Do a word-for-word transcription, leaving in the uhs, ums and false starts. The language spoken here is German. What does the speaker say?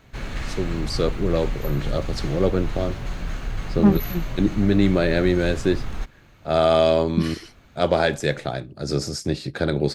zum Surfurlaub und einfach zum Urlaub hinfahren. So ein okay. Mini-Miami-mäßig. Ähm, aber halt sehr klein. Also es ist nicht keine große